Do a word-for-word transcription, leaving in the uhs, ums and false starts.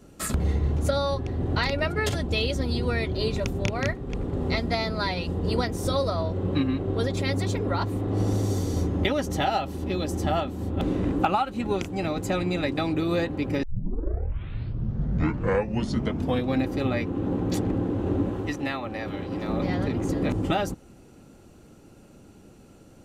So I remember the days when you were at age of four, and then like you went solo. Mm-hmm. Was the transition rough? It was tough. It was tough. A lot of people, you know, telling me like don't do it because I was at the point when I feel like it's now or never, you know. Yeah, that makes sense. Plus.